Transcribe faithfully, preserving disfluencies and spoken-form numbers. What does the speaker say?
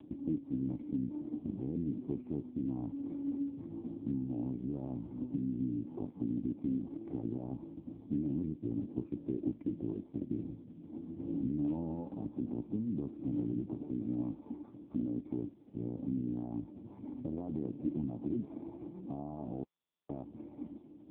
нашим донекотокина možda i kako vidjeti kada ne možete da posjete u čitavoj Srbiji. No, ako potom dok smo dobili posljedno neću vas ni radovati unaprijed, a